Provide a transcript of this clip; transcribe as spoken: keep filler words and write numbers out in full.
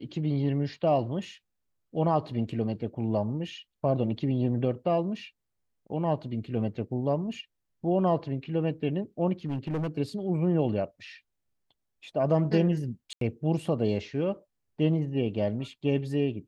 iki bin yirmi üçte almış. on altı bin kilometre kullanmış. Pardon iki bin yirmi dörtte almış. on altı bin kilometre kullanmış. Bu on altı bin kilometrenin on iki bin kilometresini uzun yol yapmış. İşte adam Deniz, şey, Bursa'da yaşıyor. Denizli'ye gelmiş. Gebze'ye gitmiş.